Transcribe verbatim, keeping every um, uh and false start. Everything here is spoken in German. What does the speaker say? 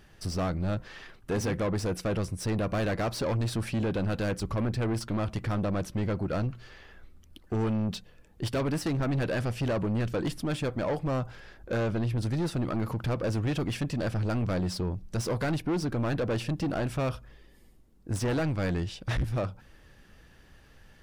zu sagen, ne? Der ist ja, glaube ich, seit zweitausendzehn dabei, da gab es ja auch nicht so viele, dann hat er halt so Commentaries gemacht, die kamen damals mega gut an. Und ich glaube, deswegen haben ihn halt einfach viele abonniert, weil ich zum Beispiel habe mir auch mal, äh, wenn ich mir so Videos von ihm angeguckt habe, also Real Talk, ich finde ihn einfach langweilig so. Das ist auch gar nicht böse gemeint, aber ich finde ihn einfach sehr langweilig, einfach.